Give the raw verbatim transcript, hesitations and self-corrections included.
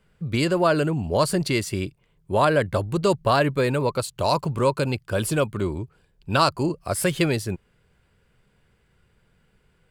బీదవాళ్ళను మోసం చేసి, వాళ్ళ డబ్బుతో పారిపోయిన ఒక స్టాక్ బ్రోకర్ని కలిసినప్పుడు నాకు అసహ్యమేసింది.